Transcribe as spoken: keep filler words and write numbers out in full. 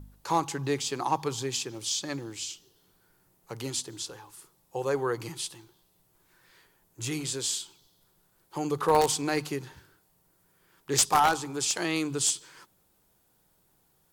contradiction, opposition of sinners against himself. Oh, they were against him. Jesus on the cross naked, despising the shame, the,